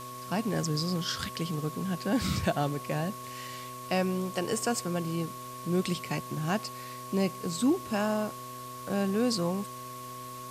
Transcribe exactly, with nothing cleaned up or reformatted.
reiten, der sowieso so einen schrecklichen Rücken hatte, der arme Kerl, ähm, dann ist das, wenn man die Möglichkeiten hat, eine super äh, Lösung